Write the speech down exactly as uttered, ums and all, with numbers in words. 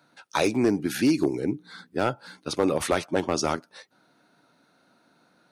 eigenen Bewegungen, ja, dass man auch vielleicht manchmal sagt,